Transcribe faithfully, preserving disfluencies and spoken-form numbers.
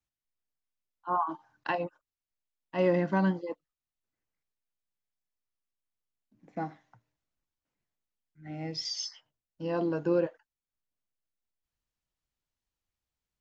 اه، ايوه. ايوه، هي فعلا غير. صح. ماشي. يلا دورك.